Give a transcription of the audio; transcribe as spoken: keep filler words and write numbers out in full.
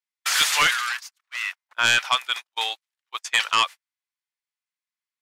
this point, and Hunden will put him out